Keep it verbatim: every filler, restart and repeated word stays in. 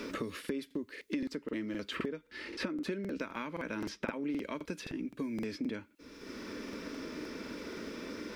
på Facebook, Instagram eller Twitter, samt tilmeld dig Arbejderens daglige opdatering på Messenger.